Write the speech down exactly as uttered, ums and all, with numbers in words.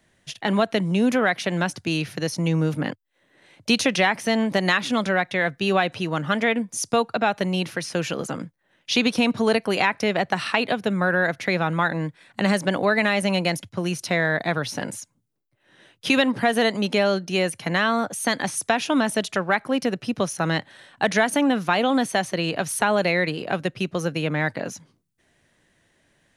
and what the new direction must be for this new movement. Deetra Jackson, the national director of B Y P one hundred, spoke about the need for socialism. She became politically active at the height of the murder of Trayvon Martin and has been organizing against police terror ever since. Cuban President Miguel Diaz-Canel sent a special message directly to the People's Summit, addressing the vital necessity of solidarity of the peoples of the Americas.